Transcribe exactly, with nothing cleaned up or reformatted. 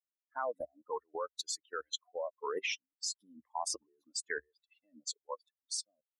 How then go to work to secure his cooperation in a scheme possibly as mysterious to him as it was to himself?